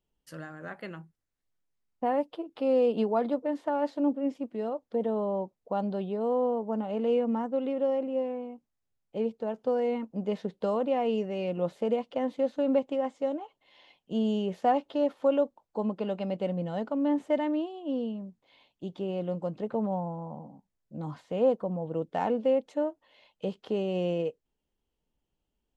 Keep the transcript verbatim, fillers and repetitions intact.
Eso la verdad que no. Sabes que, que igual yo pensaba eso en un principio, pero cuando yo, bueno, he leído más de un libro de él y he, he visto harto de, de su historia y de lo serias que han sido sus investigaciones, y sabes que fue lo, como que lo que me terminó de convencer a mí y, y que lo encontré como, no sé, como brutal de hecho, es que